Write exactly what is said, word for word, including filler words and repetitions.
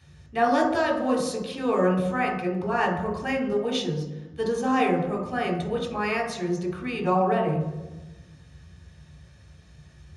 Now let thy voice secure and frank and glad proclaim the wishes, the desire proclaim, to which my answer is decreed already.